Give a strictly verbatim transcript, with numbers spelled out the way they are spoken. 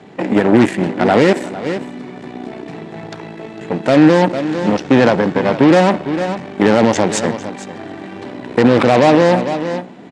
y el wifi a la vez. Soltando, nos pide la temperatura y le damos al set. Hemos grabado